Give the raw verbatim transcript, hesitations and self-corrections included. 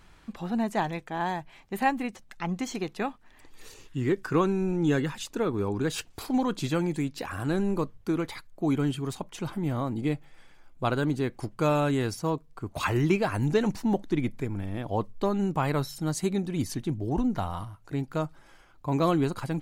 벗어나지 않을까. 사람들이 안 드시겠죠? 이게 그런 이야기 하시더라고요. 우리가 식품으로 지정이 돼 있지 않은 것들을 자꾸 이런 식으로 섭취를 하면 이게 말하자면 이제 국가에서 그 관리가 안 되는 품목들이기 때문에 어떤 바이러스나 세균들이 있을지 모른다. 그러니까 건강을 위해서 가장